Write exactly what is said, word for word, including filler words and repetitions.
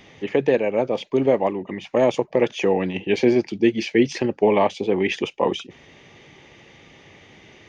ja Federer hädas põlvevaluga, mis vajas operatsiooni ja seetõttu tegi šveitslane pooleaastase võistluspausi.